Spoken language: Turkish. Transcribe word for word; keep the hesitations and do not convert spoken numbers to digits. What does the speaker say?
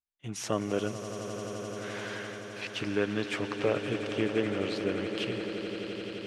İnsanların fikirlerine çok da etki edemiyoruz demek ki.